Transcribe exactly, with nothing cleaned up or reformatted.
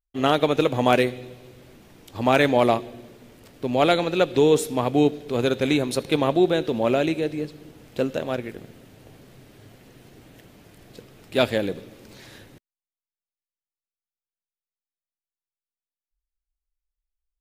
ना का मतलब हमारे, हमारे मौला, तो मौला का मतलब दोस्त, महबूब, तो हजरत अली हम सबके महबूब हैं, तो मौला अली कह दिया, चलता है मार्केट में। क्या ख्याल है?